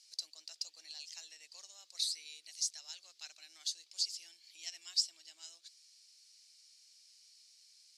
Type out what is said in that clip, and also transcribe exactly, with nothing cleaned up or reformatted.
puesto en contacto con el alcalde de Córdoba por si necesitaba algo para ponernos a su disposición y además hemos llamado